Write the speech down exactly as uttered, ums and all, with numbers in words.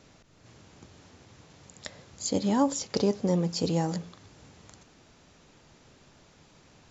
сериал секретные материалы